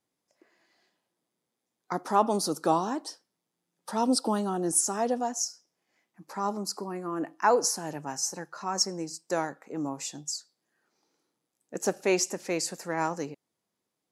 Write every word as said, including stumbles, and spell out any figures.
Our problems with God, problems going on inside of us, and problems going on outside of us that are causing these dark emotions. It's a face-to-face with reality.